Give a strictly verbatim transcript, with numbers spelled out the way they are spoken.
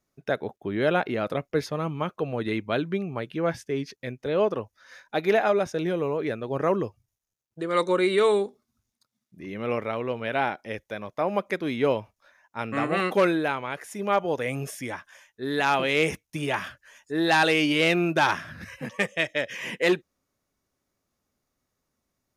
a Cosculluela y a otras personas más como J Balvin, Mikey Backstage, entre otros. Aquí les habla Sergio Lolo y ando con Raulo. Dímelo, Corillo. Dímelo, Raulo. Mira, este, no estamos más que tú y yo. Andamos uh-huh. con la máxima potencia, la bestia, la leyenda, el